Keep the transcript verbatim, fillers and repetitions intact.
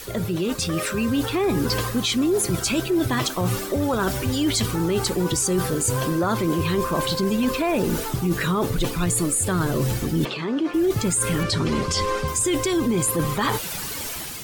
A V A T-free weekend, which means we've taken the V A T off all our beautiful made-to-order sofas, lovingly handcrafted in the U K. You can't put a price on style, but we can give you a discount on it. So don't miss the V A T